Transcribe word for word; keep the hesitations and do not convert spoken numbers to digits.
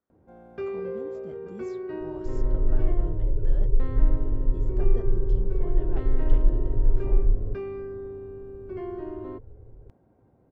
Convinced that this was a viable method, it started looking for the right project to tender for.